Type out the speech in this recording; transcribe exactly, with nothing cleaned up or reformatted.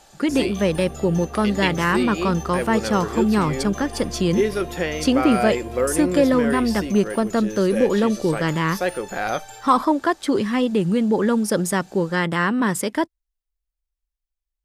quyết định vẻ đẹp của một con gà đá mà còn có vai trò không nhỏ trong các trận chiến. Chính vì vậy, sư kê lâu năm đặc biệt quan tâm tới bộ lông của gà đá. Họ không cắt trụi hay để nguyên bộ lông rậm rạp của gà đá mà sẽ cắt